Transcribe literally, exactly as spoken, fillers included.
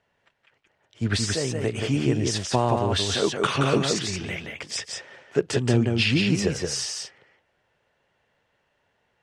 He was, he was saying, saying that he and his Father were so, so closely linked that to know Jesus